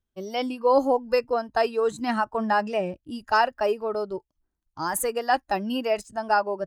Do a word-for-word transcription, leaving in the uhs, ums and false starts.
ಎಲ್ಲೆಲ್ಲಿಗೋ ಹೋಗ್ಬೇಕು ಅಂತ ಯೋಜ್ನೆ ಹಾಕೊಂಡಾಗ್ಲೇ ಈ ಕಾರ್ ಕೈಗೊಡೋದು, ಆಸೆಗೆಲ್ಲ ತಣ್ಣೀರ್ ಎರ್ಚ್ದಂಗಾಗೋಗತ್ತೆ.